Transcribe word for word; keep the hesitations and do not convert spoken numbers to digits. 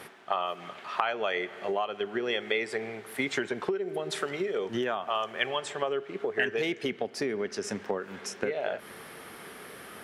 um, highlight a lot of the really amazing features, including ones from you, yeah, um, and ones from other people here. And pay people too, which is important. That, yeah.